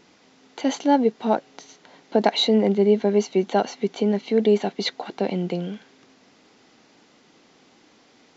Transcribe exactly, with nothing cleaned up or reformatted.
Tesla reports production and deliveries results within A few days of each quarter ending